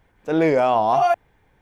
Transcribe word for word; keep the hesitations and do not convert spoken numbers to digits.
จะเหลือเหรอ